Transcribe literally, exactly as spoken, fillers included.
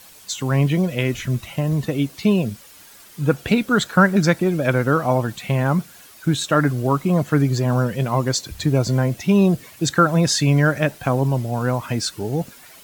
ranging in age from ten to eighteen. The paper's current executive editor, Oliver Tam, who started working for the Examiner in August two thousand nineteen, is currently a senior at Pella Memorial High School.